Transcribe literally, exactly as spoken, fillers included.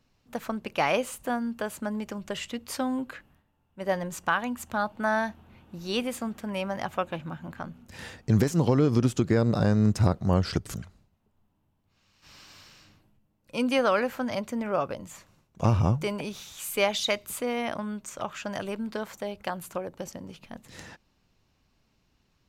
davon begeistern, dass man mit Unterstützung, mit einem Sparringspartner jedes Unternehmen erfolgreich machen kann. In wessen Rolle würdest du gern einen Tag mal schlüpfen? In die Rolle von Anthony Robbins. Aha. Den ich sehr schätze und auch schon erleben durfte. Ganz tolle Persönlichkeit.